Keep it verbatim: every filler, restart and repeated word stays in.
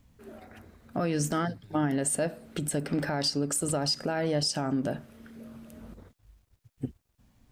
O yüzden maalesef bir takım karşılıksız aşklar yaşandı.